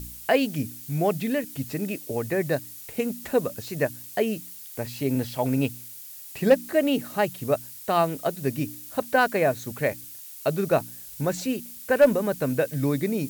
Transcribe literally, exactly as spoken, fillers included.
ꯑꯩꯒꯤ ꯃꯣꯗ꯭ꯌꯨꯂꯔ ꯀꯤꯆꯟꯒꯤ ꯑꯣꯔꯗꯔꯗ ꯊꯦꯡꯊꯕ ꯑꯁꯤꯗ ꯑꯩ ꯇꯁꯦꯡꯅ ꯁꯥꯎꯅꯤꯡꯉꯤ꯫ ꯊꯤꯜꯂꯛꯀꯅꯤ ꯍꯥꯏꯈꯤꯕ ꯇꯥꯡ ꯑꯗꯨꯗꯒꯤ ꯍꯞꯇꯥ ꯀꯌꯥ ꯁꯨꯈ꯭ꯔꯦ, ꯑꯗꯨꯒ ꯃꯁꯤ ꯀꯔꯝꯕ ꯃꯇꯝꯗ ꯂꯣꯏꯒꯅꯤ